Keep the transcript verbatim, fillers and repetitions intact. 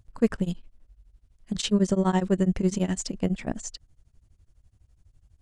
quickly, and she was alive with enthusiastic interest.